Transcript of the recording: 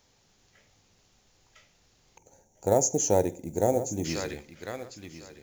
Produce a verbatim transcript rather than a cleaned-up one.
красный шарик игра на телевизоре